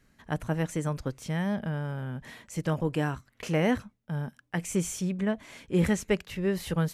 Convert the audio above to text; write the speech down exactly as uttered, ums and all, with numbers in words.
à travers ces entretiens. Euh, c'est un regard clair, euh, accessible et respectueux sur un